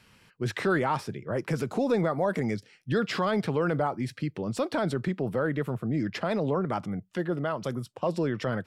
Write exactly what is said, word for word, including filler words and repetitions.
was curiosity, right? Because the cool thing about marketing is you're trying to learn about these people. And sometimes they're people very different from you. You're trying to learn about them and figure them out. It's like this puzzle you're trying to